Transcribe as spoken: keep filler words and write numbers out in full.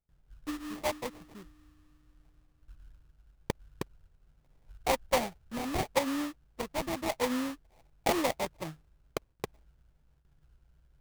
execute. Ete nene enyi teƒeɖoɖo enyi ele etɔ̃.